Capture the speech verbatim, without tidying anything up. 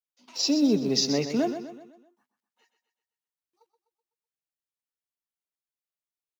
Sin yidlisen ay tlam?